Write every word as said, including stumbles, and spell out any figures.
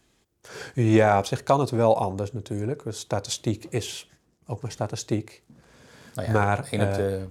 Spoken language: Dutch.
Ja, op zich kan het wel anders natuurlijk. Statistiek is ook maar statistiek. Nou ja, maar, een op de